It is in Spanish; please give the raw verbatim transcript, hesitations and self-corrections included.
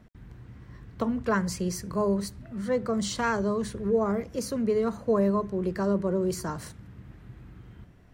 Tom Clancy's Ghost Recon Shadows War es un videojuego publicado por Ubisoft.